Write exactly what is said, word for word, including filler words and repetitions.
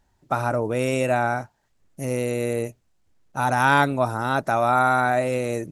Pájaro Vera, eh, Arango, ajá, estaba eh,